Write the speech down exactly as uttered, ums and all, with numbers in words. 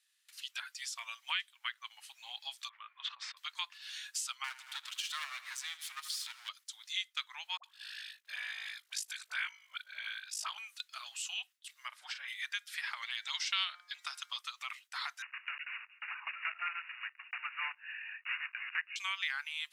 في تحديث على المايك. المايك ده المفروض ان هو افضل من النسخه السابقه. السماعه دي بتقدر تشتغل على جهازين في نفس الوقت، ودي تجربه آه باستخدام آه ساوند او صوت ما فيهوش اي اديت، في حواليه دوشه. انت هتبقى تقدر تحدد الميكروفون النوع يوني دايركشنال، يعني